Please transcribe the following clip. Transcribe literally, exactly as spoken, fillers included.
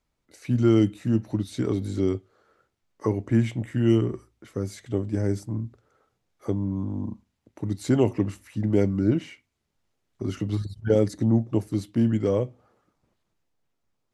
viele Kühe produzieren, also diese europäischen Kühe, ich weiß nicht genau, wie die heißen, ähm, produzieren auch, glaube ich, viel mehr Milch. Also ich glaube, das ist mehr als genug noch fürs Baby da.